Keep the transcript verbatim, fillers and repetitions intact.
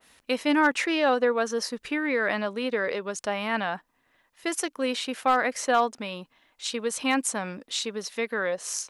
If in our trio there was a superior and a leader, it was Diana. Physically, she far excelled me. She was handsome, she was vigorous.